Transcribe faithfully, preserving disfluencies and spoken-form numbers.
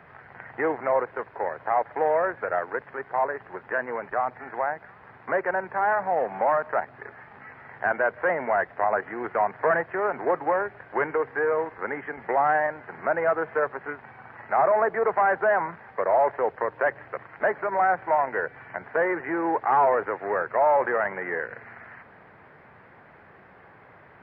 You've noticed, of course, how floors that are richly polished with genuine Johnson's wax make an entire home more attractive. And that same wax polish used on furniture and woodwork, windowsills, Venetian blinds, and many other surfaces not only beautifies them, but also protects them, makes them last longer, and saves you hours of work all during the year.